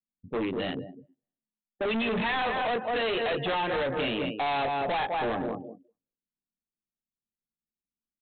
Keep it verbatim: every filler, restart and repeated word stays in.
breathe in. So when you have, let's say, a genre of game, uh, platform,